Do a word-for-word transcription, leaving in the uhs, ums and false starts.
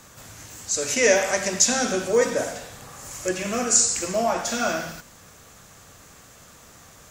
So here I can turn to avoid that. But you notice the more I turn,